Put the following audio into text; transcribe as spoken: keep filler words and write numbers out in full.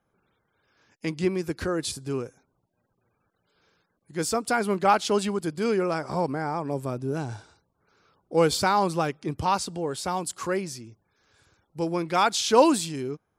and give me the courage to do it. Because sometimes when God shows you what to do, you're like, oh, man, I don't know if I'll do that. Or it sounds like impossible or it sounds crazy. But when God shows you,